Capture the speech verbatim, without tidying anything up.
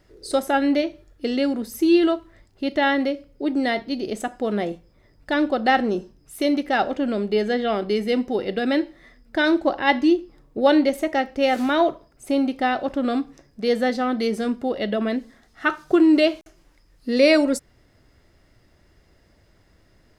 sosande e lewru siilo hitande ujunaaje ɗiɗi e sappo nayi kanko darni syndicat autonome des agents des impôts et domaines kanko adi wonde secrétaire mawɗo syndicat autonome des agents des impôts et domaines hakkunde lewru